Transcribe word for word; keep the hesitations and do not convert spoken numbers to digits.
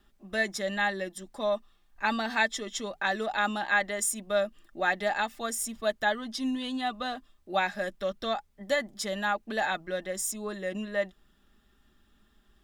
be dzena le dukɔ, ame hatsotso alo ame aɖe si be wòaɖe afɔ si ƒe taɖodzinue nye be wòahe tɔtɔ de dzena kple ablɔɖe siwo le nu le